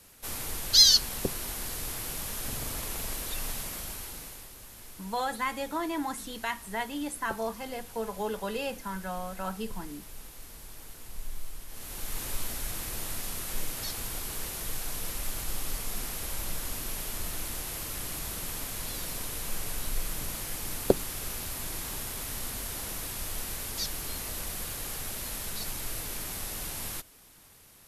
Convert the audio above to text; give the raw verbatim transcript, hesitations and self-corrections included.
وازدگان مصیبت زده سواحل پرغلغله تان را راهی کنید.